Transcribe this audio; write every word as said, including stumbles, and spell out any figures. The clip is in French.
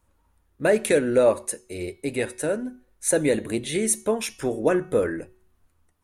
Michael Lort et Egerton, Samuel Brydges penche pour Walpole.